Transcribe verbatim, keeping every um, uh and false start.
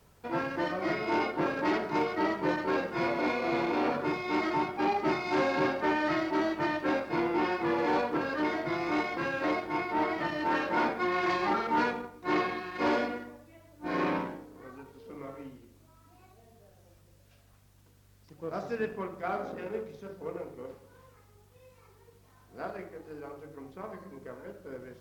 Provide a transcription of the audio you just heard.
Là, c'est des polkas, il y en a qui se prennent encore. Là, c'est comme ça, avec une cabrette,